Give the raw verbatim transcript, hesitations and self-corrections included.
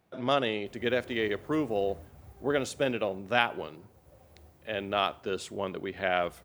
Money to get F D A approval, we're going to spend it on that one and not this one that we have